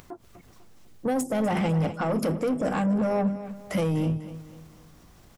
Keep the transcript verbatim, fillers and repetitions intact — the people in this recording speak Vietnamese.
nó sẽ là hàng nhập khẩu trực tiếp từ Anh luôn, thì